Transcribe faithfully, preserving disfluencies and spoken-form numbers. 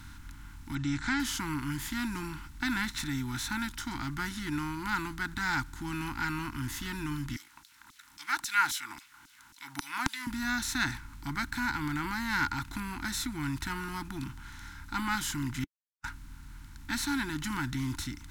odi kan so mfienum ana akyire wasane to abayi no ma no beda akuo no ano mfienum bi obatena so no obo modin bia se obeka amanaman a akon asi wontam no abom ama somdwe esane na dwumaden ti